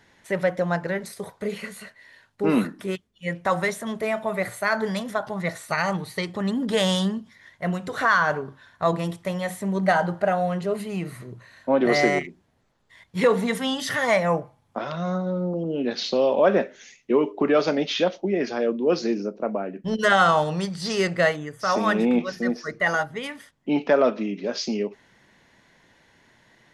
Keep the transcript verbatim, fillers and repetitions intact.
Você vai ter uma grande surpresa, Hum, porque talvez você não tenha conversado, nem vá conversar, não sei, com ninguém. É muito raro alguém que tenha se mudado para onde eu vivo. onde você vive? Eu vivo em Israel. Ah, olha só. Olha, eu curiosamente já fui a Israel duas vezes a trabalho. Não, me diga isso. Aonde que Sim, você sim, foi? sim. Tel Aviv? Em Tel Aviv, assim, eu